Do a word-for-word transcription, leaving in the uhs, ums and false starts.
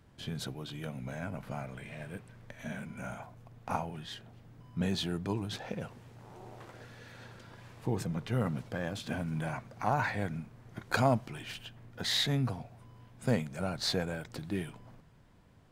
Since I was a young man, I finally had it, and uh, I was miserable as hell. Fourth of my term had passed, and uh, I hadn't accomplished a single thing that I'd set out to do.